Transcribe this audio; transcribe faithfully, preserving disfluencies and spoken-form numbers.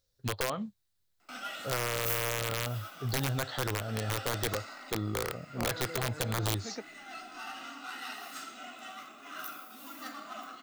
مطاعم آه الدنيا هناك حلوة يعني هتعجبك. الأكل بتاعهم كان لذيذ.